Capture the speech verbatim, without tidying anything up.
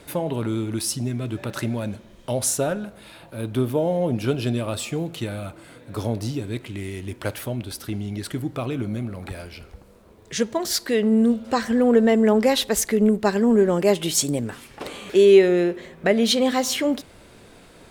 Défendre le, le cinéma de patrimoine en salle euh, devant une jeune génération qui a grandi avec les, les plateformes de streaming. Est-ce que vous parlez le même langage ? Je pense que nous parlons le même langage parce que nous parlons le langage du cinéma. Et euh, bah, les générations qui